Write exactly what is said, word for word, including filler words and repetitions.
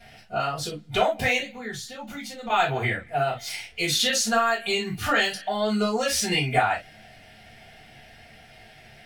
Uh, so don't panic. We are still preaching the Bible here. Uh, it's just not in print on the listening guide.